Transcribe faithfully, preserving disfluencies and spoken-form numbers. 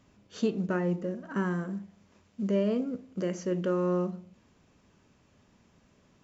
hit by the ah then there's a door